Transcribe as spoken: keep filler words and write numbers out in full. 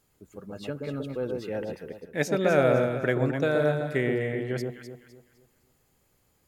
Información que nos puedes decir al respecto. Esa es la pregunta que yo